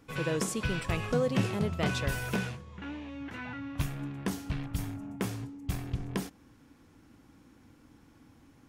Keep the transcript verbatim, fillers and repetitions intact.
for those seeking tranquility and adventure.